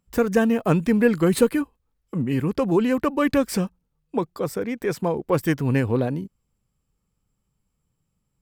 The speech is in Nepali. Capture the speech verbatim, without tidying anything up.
लक्चर जाने अन्तिम रेल गइसक्यो? मेरो त भोलि एउटा बैठक छ। म कसरी त्यसमा उपस्थित हुने होला नि?